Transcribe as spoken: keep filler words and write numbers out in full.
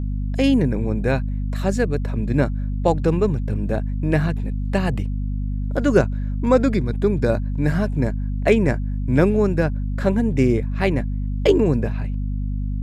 ꯑꯩꯅ ꯅꯉꯣꯟꯗ ꯊꯥꯖꯕ ꯊꯝꯗꯨꯅ ꯄꯥꯎꯗꯝꯕ ꯃꯇꯝꯗ ꯅꯍꯥꯛꯅ ꯇꯥꯗꯦ, ꯑꯗꯨꯒ ꯃꯗꯨꯒꯤ ꯃꯇꯨꯡꯗ ꯅꯍꯥꯛꯅ ꯑꯩꯅ ꯅꯉꯣꯟꯗ ꯈꯪꯍꯟꯗꯦ ꯍꯥꯏꯅ ꯑꯩꯉꯣꯟꯗ ꯍꯥꯏ꯫